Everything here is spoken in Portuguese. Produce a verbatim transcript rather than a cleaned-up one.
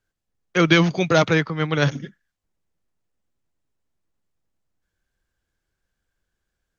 Eu devo comprar pra ir com a minha mulher.